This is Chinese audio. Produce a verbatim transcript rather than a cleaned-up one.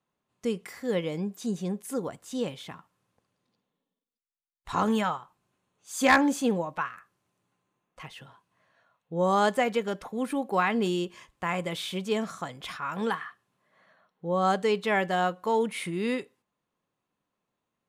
对客人进行自我介绍。朋友，相信我吧，他说，我在这个图书馆里待的时间很长了，我对这儿的沟渠